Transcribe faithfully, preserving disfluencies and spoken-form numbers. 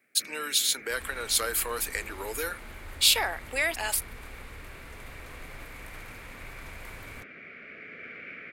Listeners, some background on Cyfarth and your role there? Sure. We're a